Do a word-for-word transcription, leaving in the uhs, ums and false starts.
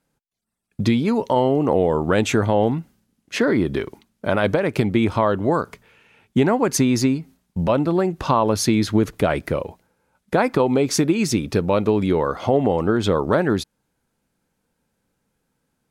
Do you own or rent your home? Sure you do, and I bet it can be hard work. You know what's easy? Bundling policies with Geico. Geico makes it easy to bundle your homeowners or renters